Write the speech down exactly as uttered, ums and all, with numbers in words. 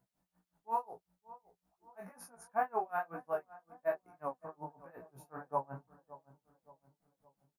Well, I guess that's kind of why I was like, at, you know, for a little bit, just sort of going,